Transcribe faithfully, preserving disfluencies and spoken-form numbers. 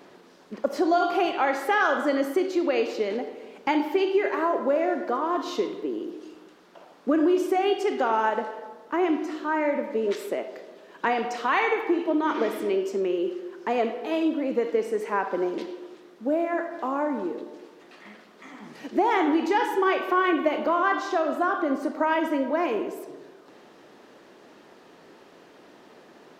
to locate ourselves in a situation and figure out where God should be. When we say to God, I am tired of being sick. I am tired of people not listening to me. I am angry that this is happening. Where are you? Then we just might find that God shows up in surprising ways.